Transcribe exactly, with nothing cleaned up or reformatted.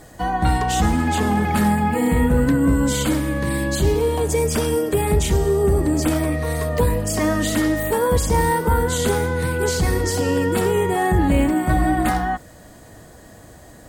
神州汉乐如是，世间情点初不见，断桥是否下过雪，又想起你的脸。